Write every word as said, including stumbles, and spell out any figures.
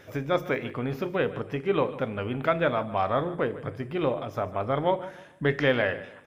जास्तीत जास्त एकोणीस रुपये प्रति किलो तर नवीन कांद्याला बारा रुपये प्रति किलो असा बाजारभाव भेटलेला आहे।